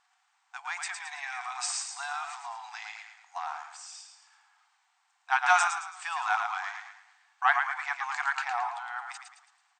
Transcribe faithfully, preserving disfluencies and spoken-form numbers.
that way too many of us live lonely lives. Now, it doesn't feel that way, right? We begin to look at our calendar, we